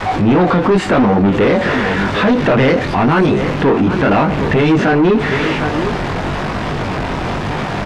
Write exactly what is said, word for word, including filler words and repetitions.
身を隠したのを見て、入ったで穴にと言ったら、店員さんに